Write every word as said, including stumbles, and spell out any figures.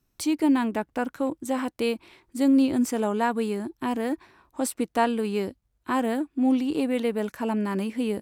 थि गोनां डाक्टारखौ जाहाथे जोंनि ओनसोलाव लाबोयो आरो हस्पिताल लुयो आरो मुलि एभेलेबेल खालामनानै होयो।